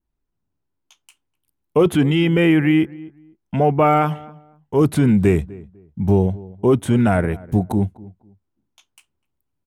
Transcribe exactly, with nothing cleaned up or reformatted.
Otu n'ime iri mụbaa otu nde bụ otu narị puku.